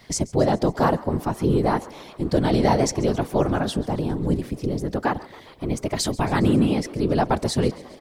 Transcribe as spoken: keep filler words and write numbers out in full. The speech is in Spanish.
se pueda tocar con facilidad en tonalidades que de otra forma resultarían muy difíciles de tocar. En este caso Paganini escribe la parte solista